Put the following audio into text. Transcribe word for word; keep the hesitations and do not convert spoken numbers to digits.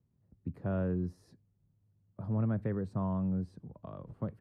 because one of my favorite songs, uh,